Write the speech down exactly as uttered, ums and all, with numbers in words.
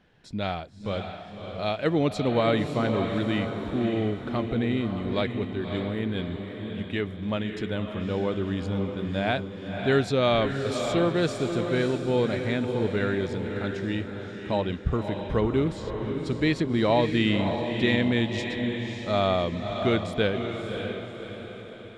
It's not, but uh, every once in a while you find a really cool company and you like what they're doing and you give money to them for no other reason than that. There's a, a service that's available in a handful of areas in the country called Imperfect Produce. So basically all the damaged um, goods that